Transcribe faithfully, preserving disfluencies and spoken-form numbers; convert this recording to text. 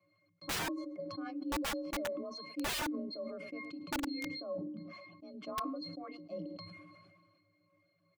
The time he was killed was a few rooms over fifty-two years old, and John was forty-eight.